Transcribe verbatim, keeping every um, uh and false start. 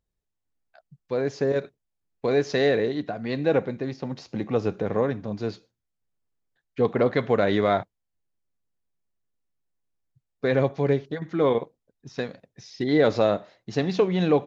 Puede ser, puede ser, ¿eh? Y también de repente he visto muchas películas de terror, entonces yo creo que por ahí va. Pero, por ejemplo, se- sí, o sea, y se me hizo bien loco